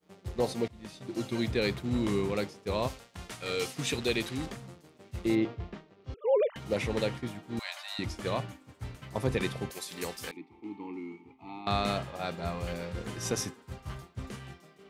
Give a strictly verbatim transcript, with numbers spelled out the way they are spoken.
non, c'est moi qui décide, autoritaire et tout, euh, voilà, et cetera. Euh, fou sur d'elle et tout. Et la chambre d'actrice, du coup, elle dit, et cetera. En fait, elle est trop conciliante, elle est trop dans le... Ah, ah bah ouais, ça c'est...